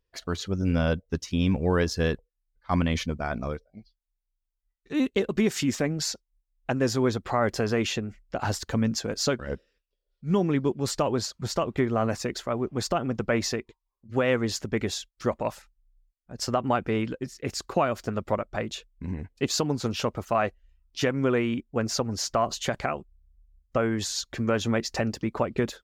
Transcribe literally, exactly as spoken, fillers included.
experts within the, the team, or is it a combination of that and other things? It, it'll be a few things, and there's always a prioritization that has to come into it. So right. normally we'll, we'll start with we'll start with Google Analytics, right? We're starting with the basic. Where is the biggest drop off? Right? So that might be it's, it's quite often the product page. Mm-hmm. If someone's on Shopify, generally when someone starts checkout, those conversion rates tend to be quite good.